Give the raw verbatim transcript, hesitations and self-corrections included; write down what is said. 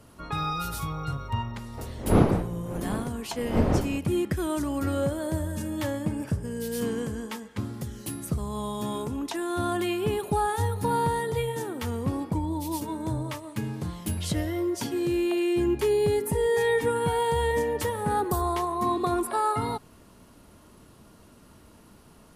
古老神奇的克鲁伦河，从这里缓缓流过，深情地滋润着茫茫草。